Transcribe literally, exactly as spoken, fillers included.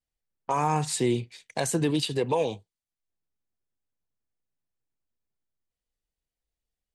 Ah, sei. Essa The Witcher é bom?